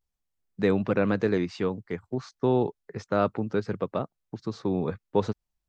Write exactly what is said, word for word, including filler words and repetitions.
de un programa de televisión que justo estaba a punto de ser papá, justo su esposa